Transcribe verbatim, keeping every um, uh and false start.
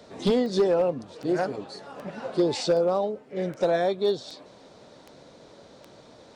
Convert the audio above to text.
quinze anos é. que serão entregues